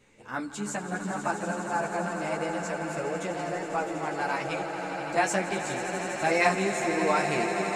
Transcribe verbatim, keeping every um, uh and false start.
आमची संघटना पत्रकारांना न्याय देण्यासाठी सर्वोच्च न्यायालयात बाजू मांडणार आहे, त्यासाठीची तयारी सुरू आहे।